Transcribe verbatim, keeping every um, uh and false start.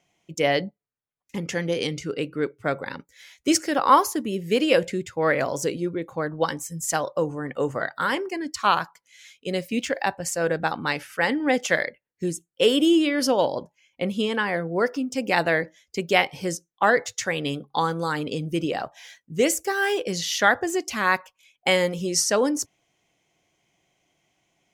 did and turned it into a group program. These could also be video tutorials that you record once and sell over and over. I'm going to talk in a future episode about my friend Richard, who's eighty years old, and he and I are working together to get his art training online in video. This guy is sharp as a tack, and he's so inspired.